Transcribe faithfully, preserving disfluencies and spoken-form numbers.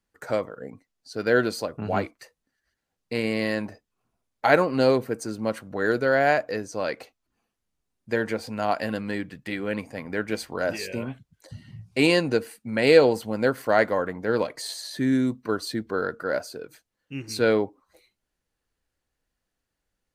covering. So they're just like mm-hmm. wiped. And I don't know if it's as much where they're at as like they're just not in a mood to do anything. They're just resting. Yeah. And the males, when they're fry guarding, they're like super, super aggressive. Mm-hmm. So